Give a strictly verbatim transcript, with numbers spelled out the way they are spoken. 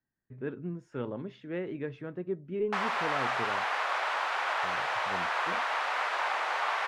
sıralamış ve Iga Świątek'e birinci kolay sıra demişti.